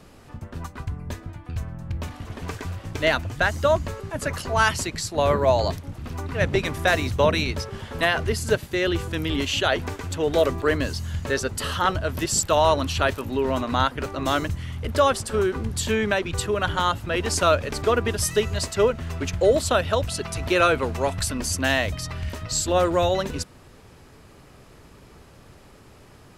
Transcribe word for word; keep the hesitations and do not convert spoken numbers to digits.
Now, the fat dog, that's a classic slow roller. Look at how big and fat his body is. Now, this is a fairly familiar shape to a lot of brimmers. There's a ton of this style and shape of lure on the market at the moment. It dives to two, maybe two and a half meters, so it's got a bit of steepness to it, which also helps it to get over rocks and snags. Slow rolling is